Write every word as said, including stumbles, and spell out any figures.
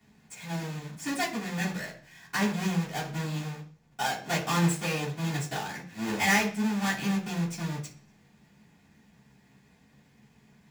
ten, since I can remember, I dreamed of being, uh, like, on stage, being a star. Yeah. And I didn't want anything to